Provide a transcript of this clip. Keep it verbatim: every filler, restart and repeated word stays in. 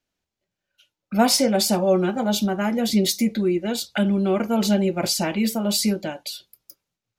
Va ser la segona de les medalles instituïdes en honor dels aniversaris de les ciutats.